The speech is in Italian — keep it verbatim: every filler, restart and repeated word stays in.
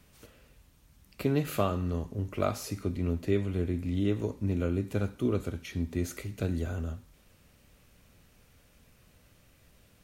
che ne fanno un classico di notevole rilievo nella letteratura trecentesca italiana.